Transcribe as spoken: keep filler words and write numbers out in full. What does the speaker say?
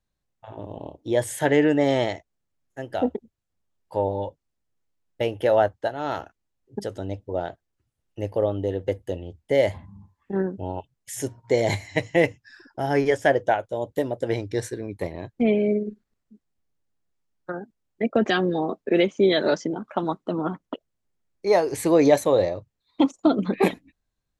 あの、癒されるね。なんか、こう、勉強終わったら、ちょっと猫が寝転んでるベッドに行って、うん。もう、吸ってああ、癒されたと思って、また勉強するみたいな。へえ。あ、猫ちゃんも嬉しいやろうしな、かまってもらって。いや、すごい嫌そうだよ。そうなんや。